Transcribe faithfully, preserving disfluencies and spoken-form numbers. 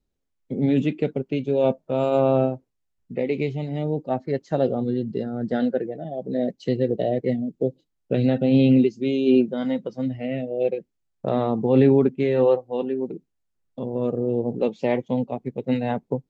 Music के प्रति जो आपका डेडिकेशन है वो काफी अच्छा लगा मुझे ध्या- जान करके ना। आपने अच्छे से बताया कि हमको कहीं ना कहीं इंग्लिश भी गाने पसंद हैं, और अ, बॉलीवुड के और हॉलीवुड और मतलब सैड सॉन्ग काफी पसंद है आपको।